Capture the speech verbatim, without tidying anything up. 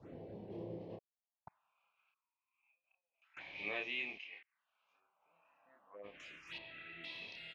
Новинки двадцать.